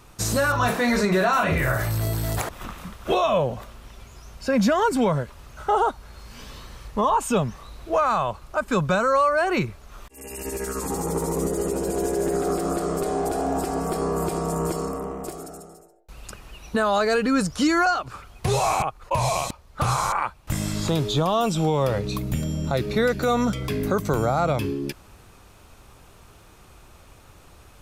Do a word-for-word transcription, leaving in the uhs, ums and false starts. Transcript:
Snap my fingers and get out of here. Whoa, Saint John's wort. Awesome. Wow, I feel better already. Now all I gotta do is gear up. Saint John's wort, Hypericum perforatum.